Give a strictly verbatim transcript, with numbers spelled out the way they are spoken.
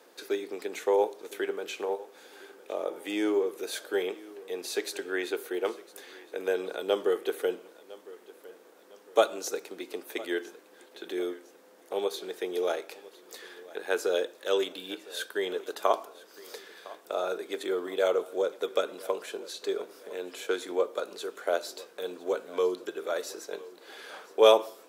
Basically, you can control the three-dimensional uh, view of the screen in six degrees of freedom, and then a number of different buttons that can be configured to do almost anything you like. It has a L E D screen at the top uh, that gives you a readout of what the button functions do and shows you what buttons are pressed and what mode the device is in. Well,